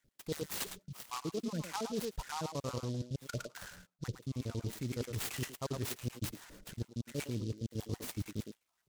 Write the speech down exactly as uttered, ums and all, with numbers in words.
like, how does power work within the O C D? How does it change to the machine within the O C D?